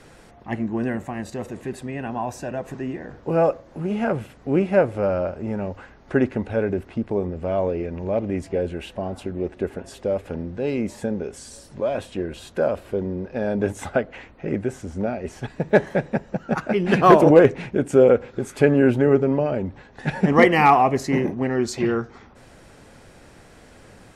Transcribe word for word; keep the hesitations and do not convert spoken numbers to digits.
I can go in there and find stuff that fits me, and I'm all set up for the year. Well, we have we have uh, you know, pretty competitive people in the Valley, and a lot of these guys are sponsored with different stuff, and they send us last year's stuff, and and it's like, hey, this is nice. I know. It's a way, it's a it's ten years newer than mine. And right now, obviously, winter's here.